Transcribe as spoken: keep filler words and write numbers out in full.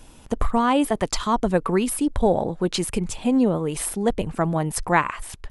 The prize at the top of a greasy pole which is continually slipping from one's grasp.